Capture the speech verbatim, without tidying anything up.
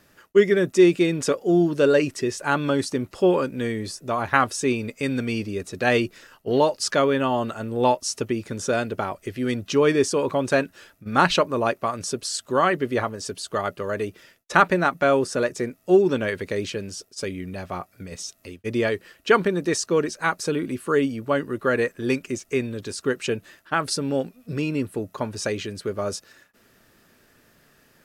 We're going to dig into all the latest and most important news that I have seen in the media today. Lots going on and lots to be concerned about. If you enjoy this sort of content, mash up the like button, subscribe if you haven't subscribed already, tap in that bell, selecting all the notifications so you never miss a video. Jump in the Discord, it's absolutely free, you won't regret it. Link is in the description. Have some more meaningful conversations with us.